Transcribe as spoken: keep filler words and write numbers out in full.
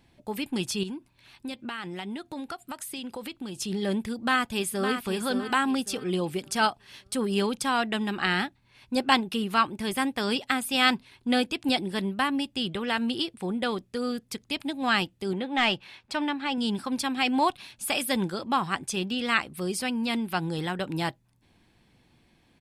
covid mười chín. Nhật Bản là nước cung cấp vaccine covid mười chín lớn thứ ba thế giới với hơn ba mươi triệu liều viện trợ, chủ yếu cho Đông Nam Á. Nhật Bản kỳ vọng thời gian tới a sê an, nơi tiếp nhận gần ba mươi tỷ đô la Mỹ vốn đầu tư trực tiếp nước ngoài từ nước này, trong năm hai nghìn không trăm hai mươi mốt sẽ dần gỡ bỏ hạn chế đi lại với doanh nhân và người lao động Nhật.